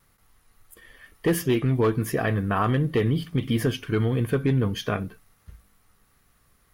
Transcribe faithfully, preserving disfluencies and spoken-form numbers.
Deswegen wollten sie einen Namen, der nicht mit dieser Strömung in Verbindung stand.